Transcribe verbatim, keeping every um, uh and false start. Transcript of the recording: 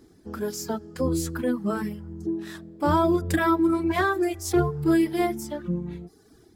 красоту скрывает. По утрам румяный теплый ветер